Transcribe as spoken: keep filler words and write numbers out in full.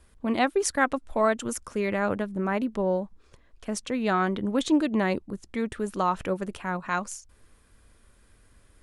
When every scrap of porridge was cleared out of the mighty bowl, Kester yawned and, wishing good night, withdrew to his loft over the cow-house.